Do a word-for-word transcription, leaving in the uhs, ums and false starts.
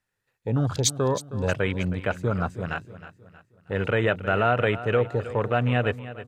en un gesto de reivindicación nacional. El rey Abdalá reiteró que Jordania